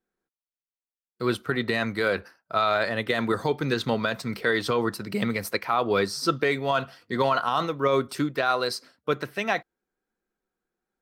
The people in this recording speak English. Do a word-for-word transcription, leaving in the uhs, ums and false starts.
It was pretty damn good. Uh, and again, we're hoping this momentum carries over to the game against the Cowboys. This is a big one. You're going on the road to Dallas. But the thing I